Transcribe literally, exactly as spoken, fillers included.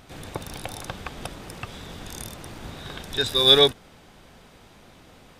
Just a little